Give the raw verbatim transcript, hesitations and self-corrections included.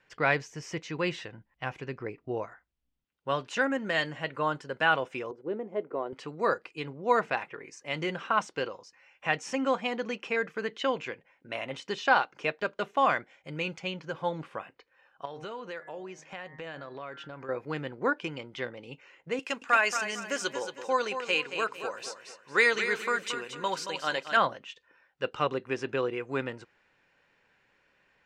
describes the situation after the Great War. While German men had gone to the battlefield, women had gone to work in war factories and in hospitals, had single-handedly cared for the children, managed the shop, kept up the farm, and maintained the home front. Although there always had been a large number of women working in Germany, they comprised an invisible, poorly paid workforce, rarely referred to and mostly unacknowledged. The public visibility of women's